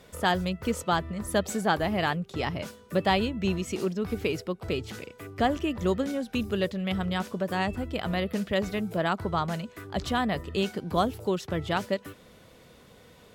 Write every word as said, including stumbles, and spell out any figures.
साल में किस बात ने सबसे ज्यादा हैरान किया है, बताइए बीबीसी उर्दू के फेसबुक पेज पे। कल के ग्लोबल न्यूज बीट बुलेटिन में हमने आपको बताया था कि अमेरिकन प्रेसिडेंट बराक ओबामा ने अचानक एक गोल्फ कोर्स पर जाकर